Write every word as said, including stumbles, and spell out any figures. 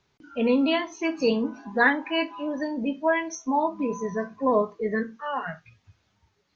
In Indian stitching, blanket using different small pieces of cloth is an art.